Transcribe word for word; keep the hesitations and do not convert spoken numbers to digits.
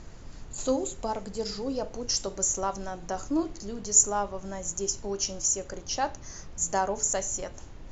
Соус парк, держу я путь, чтобы славно отдохнуть. Люди славовна здесь очень все кричат. Здоров, сосед.